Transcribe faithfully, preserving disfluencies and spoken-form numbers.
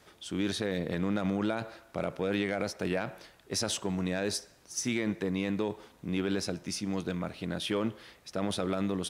subirse en una mula para poder llegar hasta allá. Esas comunidades siguen teniendo niveles altísimos de marginación. Estamos hablando los